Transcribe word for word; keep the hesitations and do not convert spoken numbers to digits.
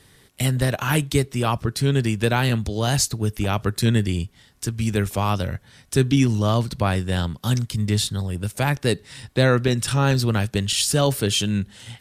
and that I get the opportunity, that I am blessed with the opportunity to be their father, to be loved by them unconditionally. The fact that there have been times when I've been selfish and